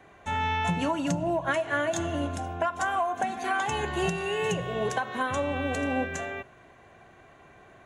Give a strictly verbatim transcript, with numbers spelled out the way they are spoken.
อยู่อยู่ไอไอกระเป๋าไปใช้ที่อู่ตะเภา